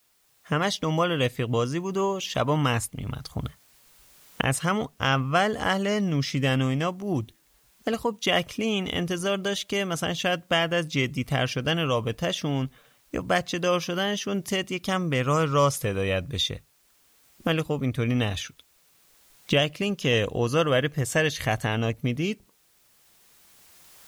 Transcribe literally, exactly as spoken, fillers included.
همش دنبال رفیق بازی بود و شبا مست میومد خونه. از همون اول اهل نوشیدن و اینا بود، ولی خب جکلین انتظار داشت که مثلا شاید بعد از جدی تر شدن رابطهشون یا بچه دار شدنشون تد یکم به راه راست هدایت بشه، ولی خب اینطوری نشد. جکلین که اوضاع رو برای پسرش خطرناک میدید